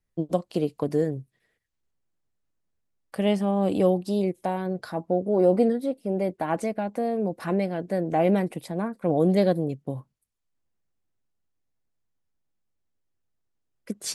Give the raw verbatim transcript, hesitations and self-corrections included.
언덕길이 있거든. 그래서 여기 일단 가보고, 여기는 솔직히 근데 낮에 가든 뭐 밤에 가든 날만 좋잖아? 그럼 언제 가든 예뻐. 그치?